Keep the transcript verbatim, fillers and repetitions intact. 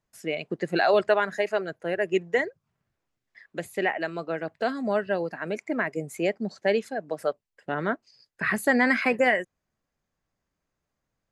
يعني كنت في الأول طبعًا خايفة من الطيارة جدًا، بس لأ، لمّا جرّبتها مرّة واتعاملت مع جنسيات مختلفة اتبسطت، فاهمة؟ فحاسة إن أنا حاجة